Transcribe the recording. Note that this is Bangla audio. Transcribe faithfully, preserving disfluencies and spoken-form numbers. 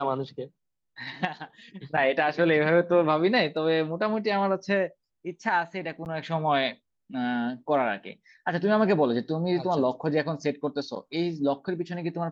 মানুষকে। না এটা আসলে এভাবে তো ভাবি নাই, তবে মোটামুটি আমার হচ্ছে ইচ্ছা আছে এটা কোনো এক সময় আহ করার আর কি। আচ্ছা তুমি আমাকে বলো যে তুমি তোমার আচ্ছা আচ্ছা। লক্ষ্য যে এখন সেট করতেছো, এই লক্ষ্যের পিছনে কি তোমার